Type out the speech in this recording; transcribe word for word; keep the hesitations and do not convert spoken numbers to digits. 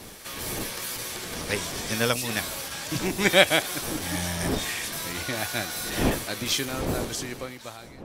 Okay, yun na lang muna. Ayan. Additional na gusto niyo pang ibahagi?